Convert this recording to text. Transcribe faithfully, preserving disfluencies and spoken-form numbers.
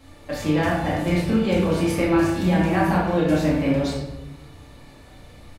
La biodiversidad destruye ecosistemas y amenaza pueblos enteros.